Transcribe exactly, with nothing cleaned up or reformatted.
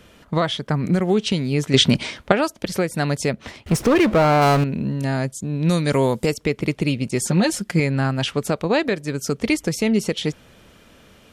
ваши там нравоучения излишние, пожалуйста, присылайте нам эти истории по номеру пять пять три три в виде смс и на наш WhatsApp и Viber девять ноль три сто семьдесят шесть